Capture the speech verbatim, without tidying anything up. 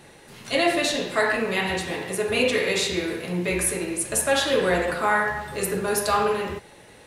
Inefficient parking management is a major issue in big cities, especially where the car is the most dominant